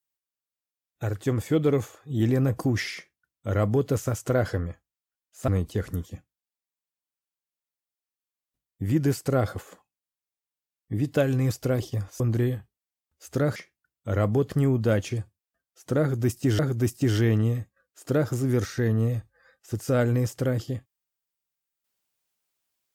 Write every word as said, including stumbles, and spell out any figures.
Артем Федоров, Елена Кущ. Работа со страхами. Санные техники. Виды страхов. Витальные страхи. Андрея. Страх. Работа неудачи. Страх достиж... достижения. Страх завершения. Социальные страхи.